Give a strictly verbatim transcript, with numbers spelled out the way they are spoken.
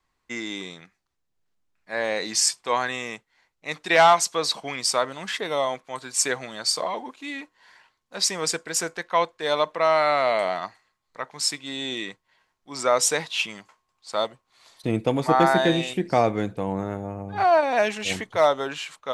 e, é, e se torne, entre aspas, ruim, sabe? Não chega a um ponto de ser ruim, é só algo que, assim, você precisa ter cautela pra, pra conseguir usar certinho, sabe? Sim, então você pensa que é Mas justificável, então, né? é, é a ponta. justificável, é justificável.